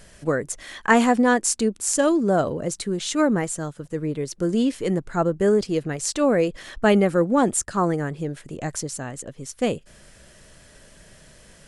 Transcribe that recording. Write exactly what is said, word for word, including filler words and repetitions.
Words. I have not stooped so low as to assure myself of the reader's belief in the probability of my story by never once calling on him for the exercise of his faith.